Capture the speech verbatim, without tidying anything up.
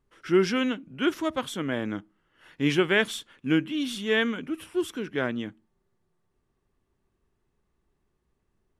Je jeûne deux fois par semaine et je verse le dixième de tout ce que je gagne.